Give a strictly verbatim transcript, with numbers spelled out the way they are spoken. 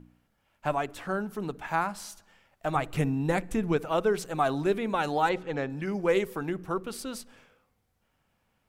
Have I turned from the past? Am I connected with others? Am I living my life in a new way for new purposes?